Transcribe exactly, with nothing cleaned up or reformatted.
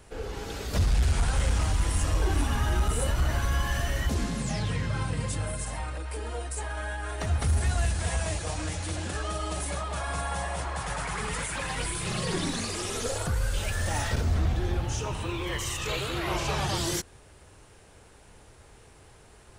Shuffling, shuffling, shuffling.